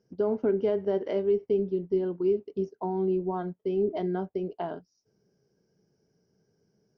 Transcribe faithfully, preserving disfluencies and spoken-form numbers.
Don't forget that everything you deal with is only one thing and nothing else.